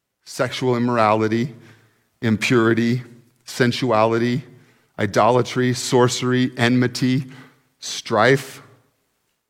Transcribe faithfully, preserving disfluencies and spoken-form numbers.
sexual immorality, impurity, sensuality, idolatry, sorcery, enmity, strife,